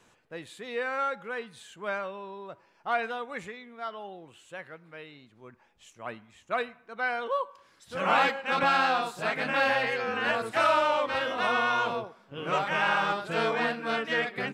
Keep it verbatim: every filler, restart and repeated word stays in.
They see a great swell, either wishing that old second mate would strike, strike the bell. Strike the bell, second mate, let's go below. Look out to windward, you can